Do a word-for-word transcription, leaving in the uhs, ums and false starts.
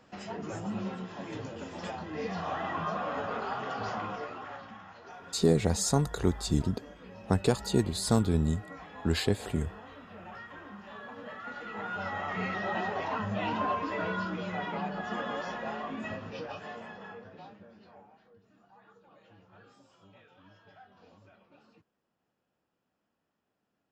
Siège à Sainte-Clotilde, un quartier de Saint-Denis, le chef-lieu.